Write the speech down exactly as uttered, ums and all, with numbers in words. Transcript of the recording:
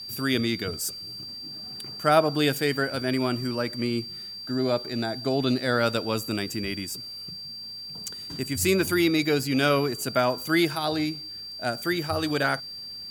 Three Amigos. Probably a favorite of anyone who, like me, grew up in that golden era that was the nineteen eighties. If you've seen The Three Amigos, you know it's about three Holly, uh, three Hollywood actors